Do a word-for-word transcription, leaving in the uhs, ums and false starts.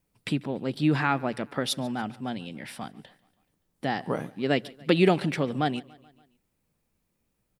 people, like you have like a personal amount of money in your fund that right. you like, but you don't control the money.